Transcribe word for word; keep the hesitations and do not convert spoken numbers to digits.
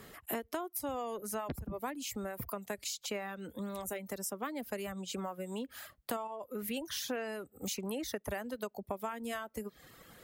To, co zaobserwowaliśmy w kontekście zainteresowania feriami zimowymi, to większy, silniejszy trend do kupowania tych